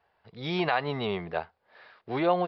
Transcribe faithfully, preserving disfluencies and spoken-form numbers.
이난이님입니다. 우영우